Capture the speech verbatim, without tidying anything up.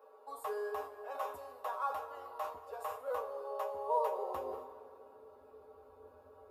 Anything that I've been just real.